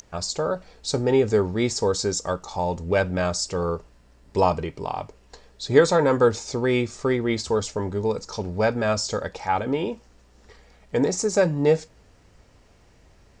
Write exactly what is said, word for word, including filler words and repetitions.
master. So many of their resources are called Webmaster Blobbity-Blob. So here's our number three free resource from Google. It's called Webmaster Academy. And this is a nifty